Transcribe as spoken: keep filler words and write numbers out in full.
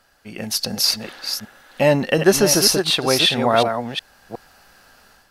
instance. And, and this is a situation where I